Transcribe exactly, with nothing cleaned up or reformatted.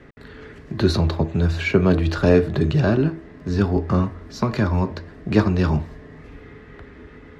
deux cent trente-neuf chemin du Trève de Galles, zéro un, cent quarante Garnérans